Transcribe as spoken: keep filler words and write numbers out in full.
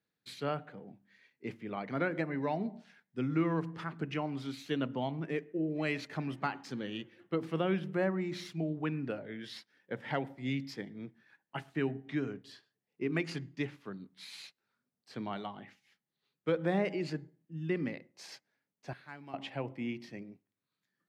circle, if you like. And I don't get me wrong, the lure of Papa John's Cinnabon, it always comes back to me. But for those very small windows of healthy eating, I feel good. It makes a difference to my life. But there is a limit to how much healthy eating